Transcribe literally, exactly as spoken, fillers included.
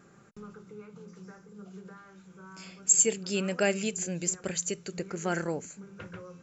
сергей наговицын без проституток и воров